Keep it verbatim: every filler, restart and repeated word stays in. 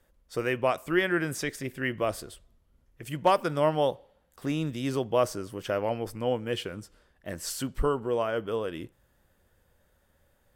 So they bought three hundred sixty-three buses. If you bought the normal clean diesel buses, which have almost no emissions and superb reliability,